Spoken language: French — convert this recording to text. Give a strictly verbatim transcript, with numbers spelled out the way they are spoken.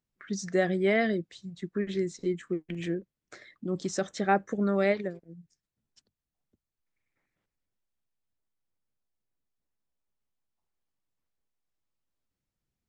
plus derrière et puis du coup, j'ai essayé de jouer le jeu. Donc il sortira pour Noël.